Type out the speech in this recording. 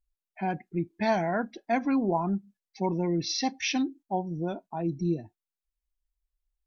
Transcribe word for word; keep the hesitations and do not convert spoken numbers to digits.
had prepared everyone for the reception of the idea.